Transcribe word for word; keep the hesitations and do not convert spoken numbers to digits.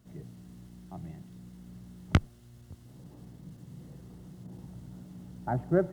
Amen. Our scripture